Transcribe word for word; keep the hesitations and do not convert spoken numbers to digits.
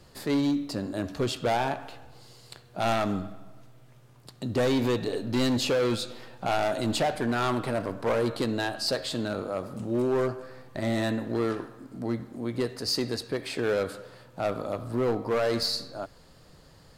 feet and, and push back. Um, David then shows uh, in chapter nine kind of a break in that section of, of war, and we're, we we get to see this picture of of, of real grace. Uh,